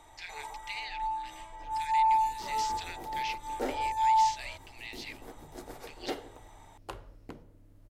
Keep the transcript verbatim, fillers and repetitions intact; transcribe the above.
caracterul care ne-a înzestrat ca și copii ai săi Dumnezeu.